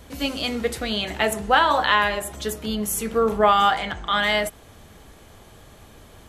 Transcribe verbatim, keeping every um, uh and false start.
Everything in between, as well as just being super raw and honest.